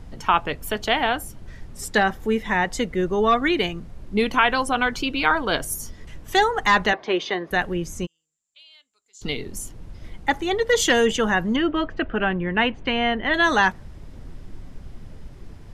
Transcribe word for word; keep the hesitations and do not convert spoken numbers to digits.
Topics such as stuff we've had to Google while reading, new titles on our T B R lists, film adaptations that we've seen, and bookish news. At the end of the shows, you'll have new books to put on your nightstand and a laugh.